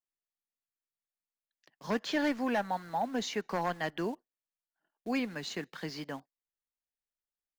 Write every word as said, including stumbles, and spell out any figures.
Retirez-vous l'amendement, monsieur Coronado ? Oui, monsieur le président.